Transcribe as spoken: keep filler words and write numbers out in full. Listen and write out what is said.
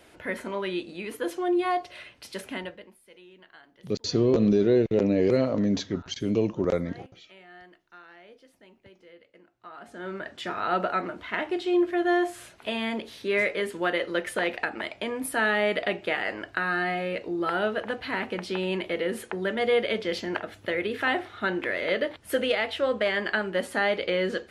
personally used this one yet. It's just kind of been sitting on display. La seva bandera era negra amb inscripcions alcoràniques. And I just think they did an awesome job on the packaging for this. And here is what it looks like on the inside. Again, I love the packaging. It is limited edition of thirty-five hundred. So the actual band on this side is